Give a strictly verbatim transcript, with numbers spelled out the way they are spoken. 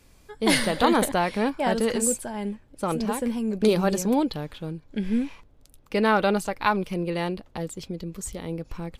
Ja, ich glaube Donnerstag, ne? Ja, heute das kann ist gut sein. Sonntag. Ist ein bisschen hängen geblieben. Nee, heute hier. Ist Montag schon. Mhm. Genau, Donnerstagabend kennengelernt, als ich mit dem Bus hier eingeparkt